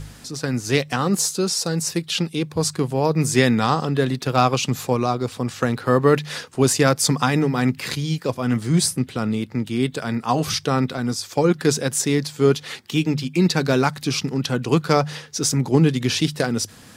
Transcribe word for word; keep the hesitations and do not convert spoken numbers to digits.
Es ist ein sehr ernstes Science-Fiction-Epos geworden, sehr nah an der literarischen Vorlage von Frank Herbert, wo es ja zum einen um einen Krieg auf einem Wüstenplaneten geht, einen Aufstand eines Volkes erzählt wird gegen die intergalaktischen Unterdrücker. Es ist im Grunde die Geschichte eines